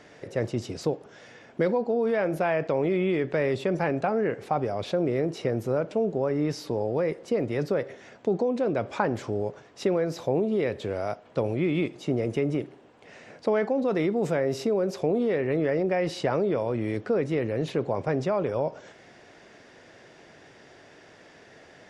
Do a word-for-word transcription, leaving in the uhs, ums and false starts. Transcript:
将其起诉。美国国务院在董玉玉被宣判当日发表声明，谴责中国以所谓间谍罪不公正地判处新闻从业者董玉玉七年监禁。作为工作的一部分，新闻从业人员应该享有与各界人士广泛交流。